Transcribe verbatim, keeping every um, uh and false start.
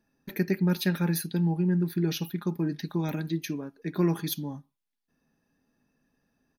Ikerketek martxan jarri zuten mugimendu filosofiko-politiko garrantzitsu bat: ekologismoa.